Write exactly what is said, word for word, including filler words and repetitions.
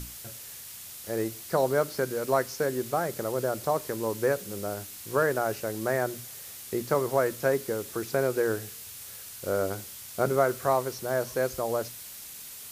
And he called me up and said, I'd like to sell you a bank. And I went down and talked to him a little bit, and a very nice young man. He told me what it'd take, a percent of their uh, undivided profits and assets and all that.